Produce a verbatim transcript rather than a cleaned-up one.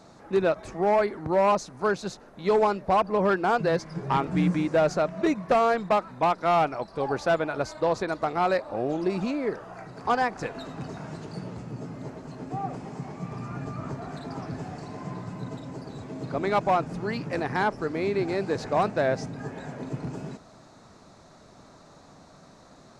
nila Troy Ross versus Johan Pablo Hernandez ang bibida sa Big Time Bakbakan. October seven, alas dose ng tanghali, only here on Active. Coming up on three and a half remaining in this contest.